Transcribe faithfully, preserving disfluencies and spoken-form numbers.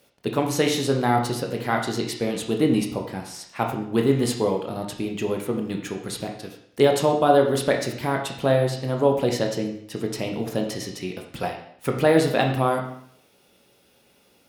The conversations and narratives that the characters experience within these podcasts happen within this world and are to be enjoyed from a neutral perspective. They are told by their respective character players in a roleplay setting to retain authenticity of play. For players of Empire,